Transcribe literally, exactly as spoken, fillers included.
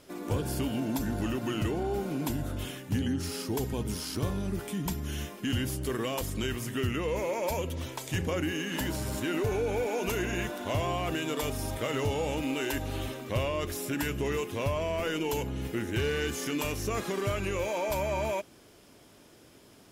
Поцелуй влюбленных, или шепот жаркий, или страстный взгляд, кипарис зеленый, камень раскаленный, как святую тайну вечно сохранят.